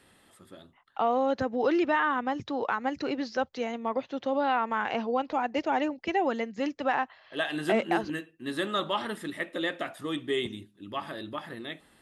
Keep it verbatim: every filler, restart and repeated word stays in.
ففعلا. اه، طب وقولي بقى، عملتوا عملتوا ايه بالظبط يعني؟ ما روحتوا طابا مع، هو انتوا عديتوا عليهم كده ولا نزلت بقى؟ لا، نزل اه. أص- ن- نزلنا البحر في الحته اللي هي بتاعت فلويد باي دي. البحر البحر هناك